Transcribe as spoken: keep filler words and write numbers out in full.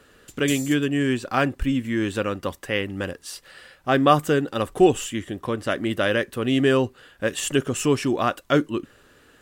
bringing you the news and previews in under ten minutes. I'm Martin, and of course you can contact me direct on email at snookersocial at outlook.